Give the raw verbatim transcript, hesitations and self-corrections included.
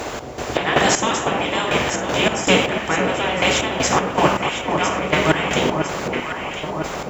Another source for Miller in the studio said that privatization is on board, not elaborating.